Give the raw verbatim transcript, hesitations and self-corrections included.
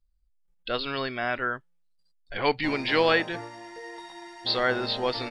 Doesn't really matter. I hope you enjoyed. Sorry this wasn't